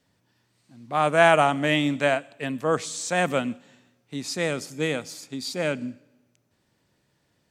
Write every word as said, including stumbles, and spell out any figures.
And by that I mean that in verse seven, he says this. He said,